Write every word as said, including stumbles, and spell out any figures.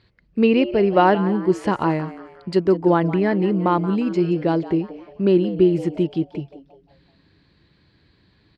ਮੇਰੇ ਪਰਿਵਾਰ ਨੂੰ ਗੁੱਸਾ ਆਇਆ ਜਦੋਂ ਗੁਆਂਢੀਆਂ ਨੇ ਮਾਮੂਲੀ ਜਿਹੀ ਗੱਲ 'ਤੇ ਮੇਰੀ ਬੇਇੱਜ਼ਤੀ ਕੀਤੀ।